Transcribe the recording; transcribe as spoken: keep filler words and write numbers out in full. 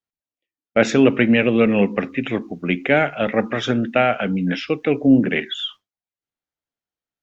Va ser la primera dona del Partit Republicà a representar a Minnesota al Congrés.